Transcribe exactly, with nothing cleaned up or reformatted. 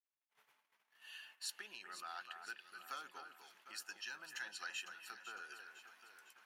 Spinney remarked that Vogel is the German translation for bird.